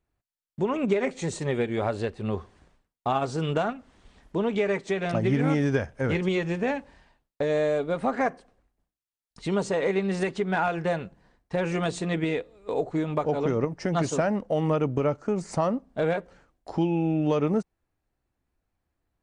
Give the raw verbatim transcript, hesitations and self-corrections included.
Bunun gerekçesini veriyor Hazreti Nuh. Ağzından bunu gerekçelendiriyor. yirmi yedide. Evet. yirmi yedide e, ve fakat şimdi mesela elinizdeki mealden tercümesini bir okuyun bakalım. Okuyorum. Çünkü nasıl? Sen onları bırakırsan evet. kullarını